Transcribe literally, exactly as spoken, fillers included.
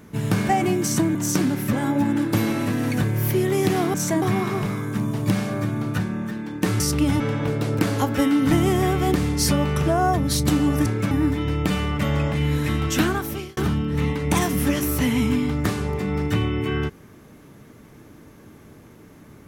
Fading suns in the flower, wanna feel it all. Skin, I've been living so close to the sun, trying to feel everything.